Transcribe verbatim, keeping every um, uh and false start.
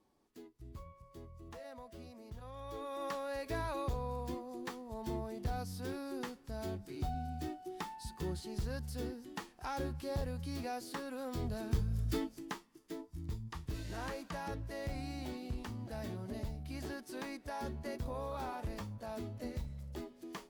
でも君の笑顔を思い出すたび少しずつ歩ける気がするんだ。泣いたっていいんだよね。傷ついたって壊れたって